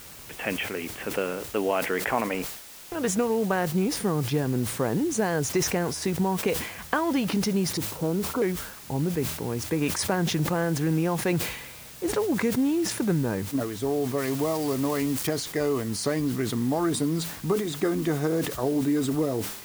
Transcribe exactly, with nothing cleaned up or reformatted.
potentially to the, the wider economy. Well, it's not all bad news for our German friends, as discount supermarket Aldi continues to turn the screw on the big boys. Big expansion plans are in the offing. Is it all good news for them, though? No, it's all very well annoying Tesco and Sainsbury's and Morrison's, but it's going to hurt Aldi as well.